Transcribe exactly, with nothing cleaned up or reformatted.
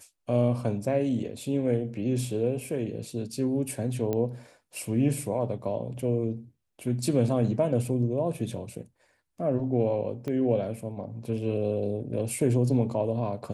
呃，很在意，也是因为比利时的税也是几乎全球数一数二的高，就就基本上一半的收入都要去交税。那如果对于我来说嘛，就是呃税收这么高的话，可